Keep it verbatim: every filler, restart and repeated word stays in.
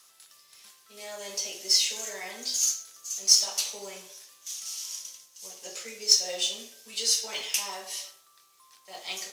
You now then take this shorter end and start pulling. Like the previous version, we just won't have that anchor